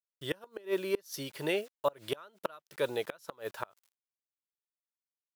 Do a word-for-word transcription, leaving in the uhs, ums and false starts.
यह मेरे लिए सीखने और ज्ञान प्राप्त करने का समय था।